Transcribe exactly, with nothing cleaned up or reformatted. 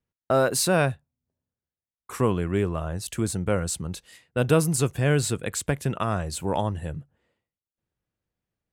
Uh, sir. Crowley realized, to his embarrassment, that dozens of pairs of expectant eyes were on him.